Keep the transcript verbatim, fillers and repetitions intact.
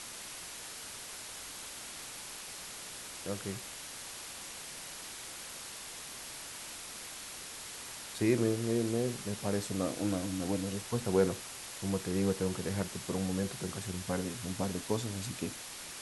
Ok. Sí, me, me, me, me parece una, una, una buena respuesta. Bueno, como te digo, tengo que dejarte por un momento, tengo que hacer un par de, un par de cosas, así que